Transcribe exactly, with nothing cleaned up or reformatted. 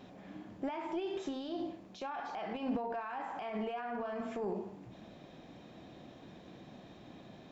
Leslie Kee, George Edwin Bogaars and Liang Wenfu.